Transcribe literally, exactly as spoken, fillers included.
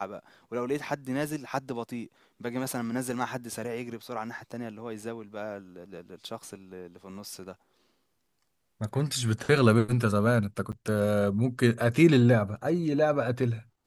بقى. ولو لقيت حد نازل حد بطيء، باجي مثلا منزل مع حد سريع يجري بسرعه الناحيه التانيه اللي هو يزاول بقى ال- ال- ال- الشخص اللي اللي في النص ده. ما كنتش بتغلب انت زمان، انت كنت آه، ممكن قتيل اللعبة، اي لعبة قتلها.